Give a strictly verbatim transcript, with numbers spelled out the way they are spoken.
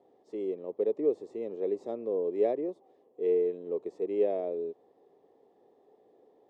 Sí, en lo operativo se siguen realizando diarios, eh, en lo que sería el